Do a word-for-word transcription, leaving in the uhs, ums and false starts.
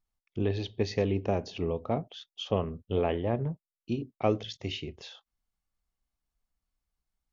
Les especialitats locals són la llana i altres teixits.